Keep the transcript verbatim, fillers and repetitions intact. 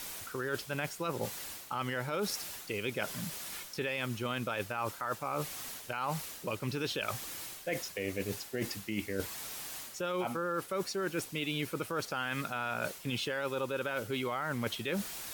career to the next level. I'm your host, David Gutman. Today I'm joined by Val Karpov. Val, welcome to the show. Thanks, David. It's great to be here. So um, for folks who are just meeting you for the first time, uh, can you share a little bit about who you are and what you do?